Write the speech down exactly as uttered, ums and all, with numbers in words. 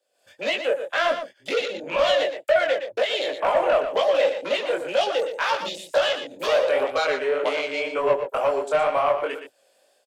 Nigga, I'm getting money, thirty bands on a rolling. Niggas know that I be stunning. One thing about it is, you ain't even know the whole time I really